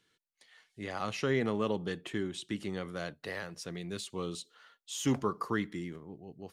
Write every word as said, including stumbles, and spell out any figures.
Yeah, I'll show you in a little bit too. Speaking of that dance, I mean, this was super creepy. We'll, we'll